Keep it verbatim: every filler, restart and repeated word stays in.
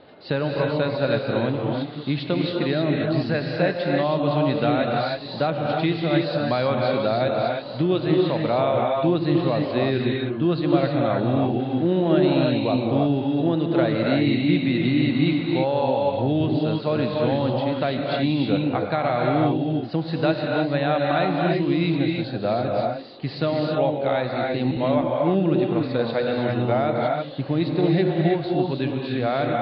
Serão processos eletrônicos e estamos criando dezessete novas unidades da Justiça nas maiores cidades, duas em Sobral, duas em Juazeiro, duas em Maracanaú, uma em Iguatu, uma no Trairi, Bibiri, Bicó, Russas, Horizonte, Itaitinga, Acaraú. São cidades que vão ganhar mais um juiz nessas cidades, que são locais que têm um maior acúmulo de processos ainda não julgados, e com isso tem um reforço no Poder Judiciário.